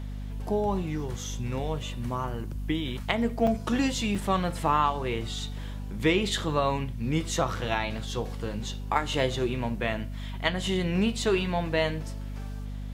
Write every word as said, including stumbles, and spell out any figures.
Koios nos malbi. En de conclusie van het verhaal is: wees gewoon niet chagrijnig 's ochtends als jij zo iemand bent. En als je niet zo iemand bent,